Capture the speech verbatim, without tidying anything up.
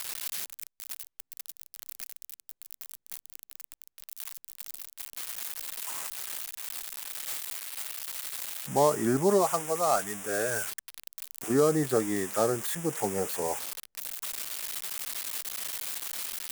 뭐 일부러 한 건 아닌데 우연히 저기 다른 친구 통해서